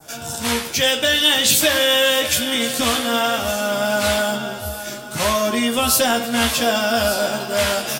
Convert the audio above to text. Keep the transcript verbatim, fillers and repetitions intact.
خوب که بهش فکر میکنم کاری واسد نکردم.